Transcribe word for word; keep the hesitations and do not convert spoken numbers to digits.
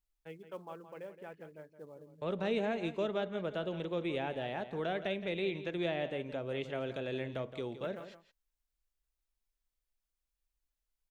आएगी तब मालूम पड़ेगा क्या चल रहा है इसके बारे में। और भाई हाँ, एक और बात मैं बता दूं, मेरे को अभी याद आया, थोड़ा टाइम पहले इंटरव्यू आया था इनका, परेश रावल का ललन टॉप के ऊपर।